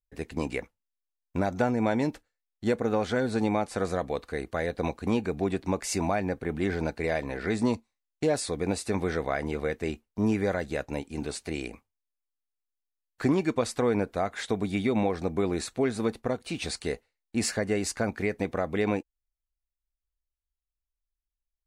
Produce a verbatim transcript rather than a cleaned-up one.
этой книги. На данный момент я продолжаю заниматься разработкой, поэтому книга будет максимально приближена к реальной жизни и особенностям выживания в этой невероятной индустрии. Книга построена так, чтобы ее можно было использовать практически, исходя из конкретной проблемы